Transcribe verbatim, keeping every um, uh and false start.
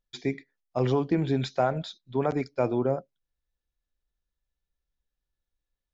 lingüístic als últims instants d'una dictadura